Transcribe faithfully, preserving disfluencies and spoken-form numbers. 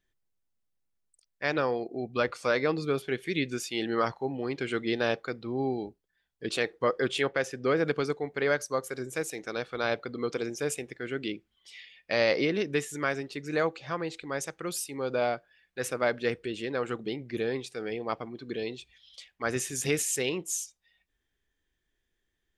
É, não, o Black Flag é um dos meus preferidos, assim, ele me marcou muito. Eu joguei na época do. Eu tinha, eu tinha o P S dois e depois eu comprei o Xbox trezentos e sessenta, né? Foi na época do meu trezentos e sessenta que eu joguei. É, ele, desses mais antigos, ele é o que realmente que mais se aproxima da, dessa vibe de R P G, né? É um jogo bem grande também, um mapa muito grande. Mas esses recentes.